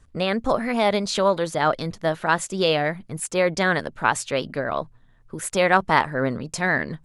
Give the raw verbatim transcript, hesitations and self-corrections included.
Nan put her head and shoulders out into the frosty air and stared down at the prostrate girl, who stared up at her in return.